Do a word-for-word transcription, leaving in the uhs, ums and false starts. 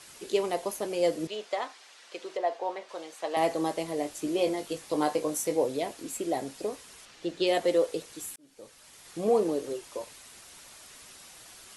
que es una cosa media durita, que tú te la comes con ensalada de tomates a la chilena, que es tomate con cebolla y cilantro, que queda pero exquisito, muy muy rico.